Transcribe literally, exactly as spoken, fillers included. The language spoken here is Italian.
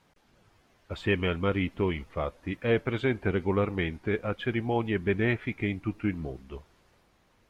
Assieme al marito, infatti, è presente regolarmente a cerimonie benefiche in tutto il mondo.